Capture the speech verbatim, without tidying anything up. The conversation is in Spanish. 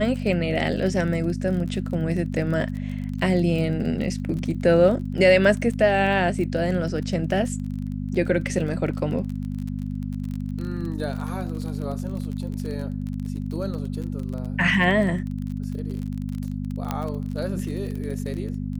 En general, o sea, me gusta mucho como ese tema alien, spooky, todo. Y además que está situada en los ochentas, yo creo que es el mejor combo. Mm, ya, ah, o sea, se basa en los ochentas, se sitúa en los ochentas la, Ajá. la serie. Wow, ¿sabes así de, de series?